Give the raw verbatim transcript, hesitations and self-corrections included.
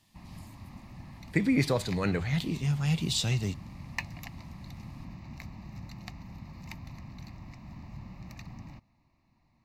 People used to often wonder, how do you, how do you say the...